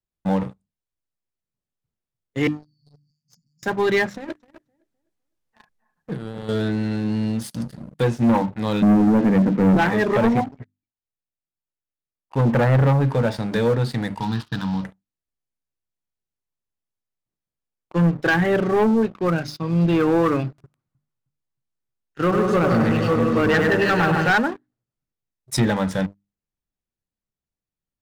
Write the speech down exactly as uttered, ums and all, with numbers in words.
Amor. Eh, ¿Esa podría ser? Mm, pues no, no, no la creo, pero Traje es rojo. parecido. Con traje rojo y corazón de oro, si me comes te enamoro. Con traje rojo y corazón de oro. Rojo y corazón de oro. ¿Podría ser una manzana? Sí, la manzana.